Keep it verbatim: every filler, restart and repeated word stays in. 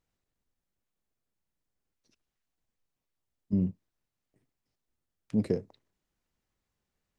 Hmm. Ok.